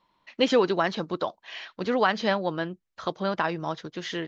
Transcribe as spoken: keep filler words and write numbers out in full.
那些我就完全不懂，我就是完全我们和朋友打羽毛球就是